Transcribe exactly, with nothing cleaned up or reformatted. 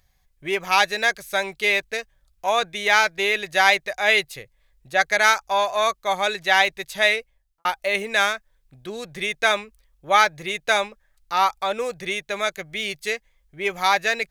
विभाजनक सङ्केत अ दिआ देल जाइत अछि जकरा अ अ कहल जाइत छै आ एहिना दू धृतम वा धृतम आ अनुधृतमक बीच विभाजन